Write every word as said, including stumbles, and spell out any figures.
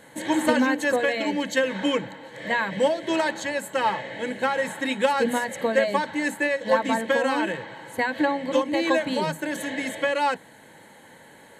Cum să ajungeți pe drumul cel bun? Da. Modul acesta în care strigați, de fapt este o disperare. Se află un grup de copii. Domniile voastre sunt disperate.